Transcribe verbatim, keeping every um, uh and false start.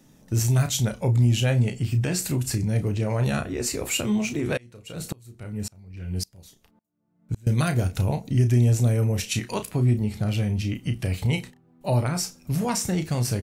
Znaczne obniżenie ich destrukcyjnego działania jest i owszem możliwe i to często w zupełnie samodzielny sposób. Wymaga to jedynie znajomości odpowiednich narzędzi i technik oraz własnej konsekwencji.